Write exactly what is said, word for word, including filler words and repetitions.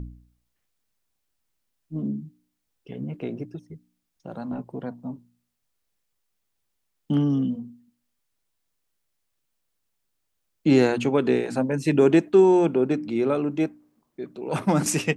Hmm, kayaknya kayak gitu sih saran aku, Retno. Hmm. Iya, coba deh. Sampai si Dodit tuh, Dodit gila lu, Dit. Gitu loh masih.